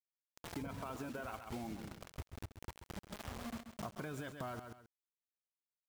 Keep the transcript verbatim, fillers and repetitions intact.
aqui na Fazenda Araponga. A presepada.